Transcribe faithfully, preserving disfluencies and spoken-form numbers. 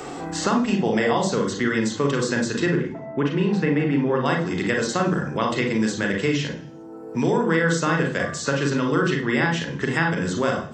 Some people may also experience photosensitivity, which means they may be more likely to get a sunburn while taking this medication. More rare side effects such as an allergic reaction could happen as well.